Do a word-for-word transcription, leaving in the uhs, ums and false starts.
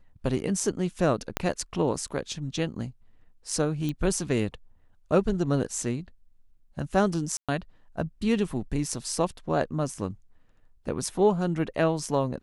but he instantly felt a cat's claw scratch him gently. So he persevered, opened the millet seed, and found inside a beautiful piece of soft white muslin that was four hundred ells long at